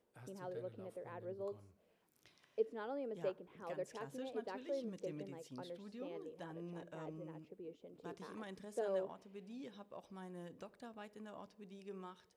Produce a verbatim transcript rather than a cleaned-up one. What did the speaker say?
in how they're looking at their ad results. It's not only a mistake ja, in how they're tracking it, it's actually a mistake in like understanding dann, how to track ads and attribution to hatte ich immer Interesse so, an der Orthopädie, habe auch meine Doktorarbeit in der Orthopädie gemacht